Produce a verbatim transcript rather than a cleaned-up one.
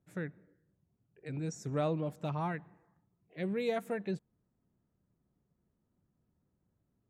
effort in this realm of the heart. Every effort is